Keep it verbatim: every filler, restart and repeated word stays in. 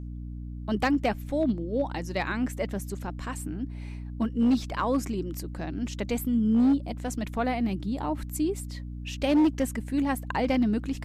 Und dank der FOMO, also der Angst, etwas zu verpassen und nicht ausleben zu können, stattdessen nie etwas mit voller Energie aufziehst, ständig das Gefühl hast, all deine Möglichkeiten